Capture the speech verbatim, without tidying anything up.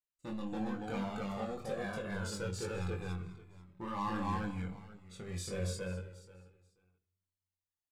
Then the Lord God called to Adam and said to him, Where are you? So he said,